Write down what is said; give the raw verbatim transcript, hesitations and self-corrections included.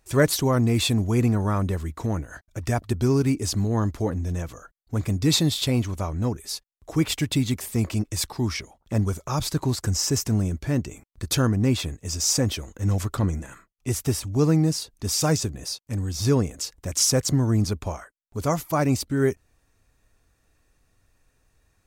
Threats to our nation waiting around every corner. Adaptability is more important than ever. When conditions change without notice, quick strategic thinking is crucial. And with obstacles consistently impending, determination is essential in overcoming them. It's this willingness, decisiveness, and resilience that sets Marines apart. With our fighting spirit...